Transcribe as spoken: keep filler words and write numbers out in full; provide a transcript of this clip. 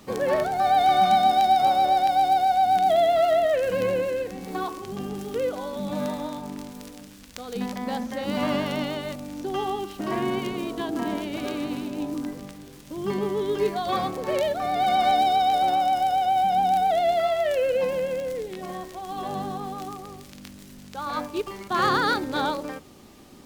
Stop, keep